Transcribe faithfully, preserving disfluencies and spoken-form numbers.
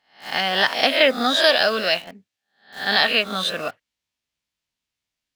آه لا، اخر اتناشر اول واحد. انا اخر اتناشر بقى.